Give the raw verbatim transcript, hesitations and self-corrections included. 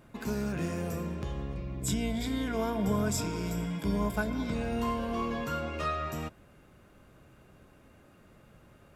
可留今日乱我心多烦忧。